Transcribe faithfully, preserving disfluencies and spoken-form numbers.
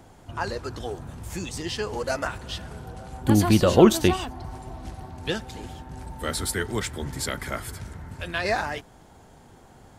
Alle Bedrohungen, physische oder magische. Du wiederholst dich. Wirklich? Was ist der Ursprung dieser Kraft? Naja,